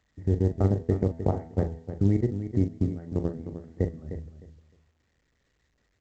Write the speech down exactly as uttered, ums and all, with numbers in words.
With an unofficial flashlight, tweeted C P minority Finland.